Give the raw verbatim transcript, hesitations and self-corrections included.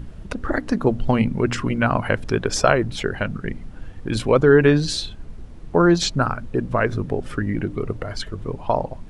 The practical point which we now have to decide, Sir Henry, is whether it is or is not advisable for you to go to Baskerville Hall.